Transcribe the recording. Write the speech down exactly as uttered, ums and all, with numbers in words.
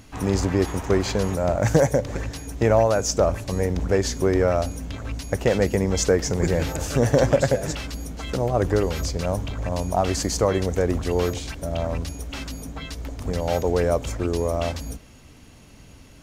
It needs to be a completion, uh, you know, all that stuff. I mean, basically, uh, I can't make any mistakes in the game. There's been a lot of good ones, you know. Um, obviously, starting with Eddie George, um, you know, all the way up through. Uh,